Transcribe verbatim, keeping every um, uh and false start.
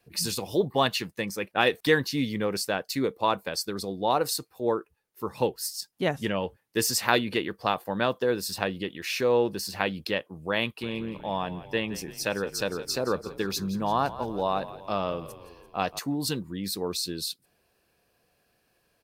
because there's a whole bunch of things. Like I guarantee you, you noticed that too at PodFest. There was a lot of support for hosts. Yes. You know, this is how you get your platform out there. This is how you get your show. This is how you get ranking on things, et cetera, et cetera, et cetera. But there's not a lot of uh, tools and resources